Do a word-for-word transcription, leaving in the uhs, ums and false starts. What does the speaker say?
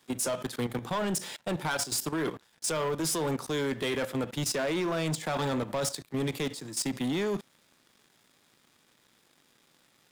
meets up between components and passes through. So this will include data from the P C I E lanes traveling on the bus to communicate to the C P U,